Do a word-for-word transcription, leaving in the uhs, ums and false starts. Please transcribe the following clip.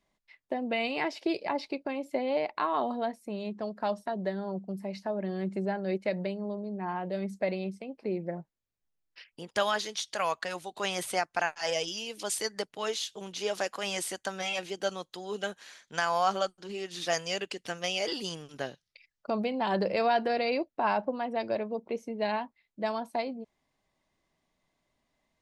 Também acho que acho que conhecer a orla assim, então o calçadão com os restaurantes, à noite é bem iluminado, é uma experiência incrível. Então a gente troca. Eu vou conhecer a praia aí, você depois um dia vai conhecer também a vida noturna na orla do Rio de Janeiro, que também é linda. Combinado. Eu adorei o papo, mas agora eu vou precisar dar uma saída.